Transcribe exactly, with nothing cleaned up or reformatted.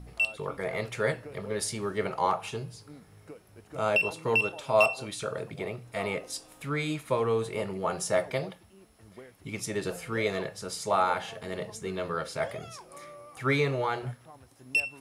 So we're going to enter it, and we're going to see we're given options. Uh, we'll scroll to the top, so we start right at the beginning, and it's three photos in one second. You can see there's a three, and then it's a slash, and then it's the number of seconds. Three in one,